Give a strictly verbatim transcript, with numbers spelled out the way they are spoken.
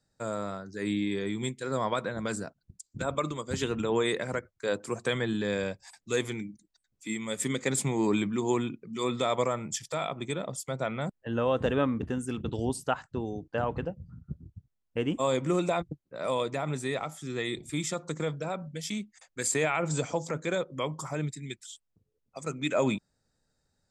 آه زي يومين ثلاثه مع بعض انا بزهق. ده برضو ما فيهاش غير اللي هو ايه اخرك آه، تروح تعمل آه، دايفنج في م- في مكان اسمه البلو هول. البلو هول ده عباره عن شفتها قبل كده او سمعت عنها؟ اللي هو تقريبا بتنزل بتغوص تحت وبتاع وكده، هي دي؟ اه البلو هول ده عامل اه دي عامله زي عارف زي في شط كده في دهب ماشي، بس هي عارف زي حفره كده بعمق حوالي مئتين متر، حفره كبير قوي.